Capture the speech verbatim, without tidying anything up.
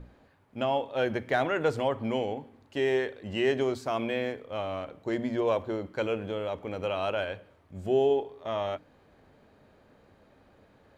now the camera does not know कि ये जो सामने uh, कोई भी जो आपके कलर जो आपको नज़र आ रहा है वो uh,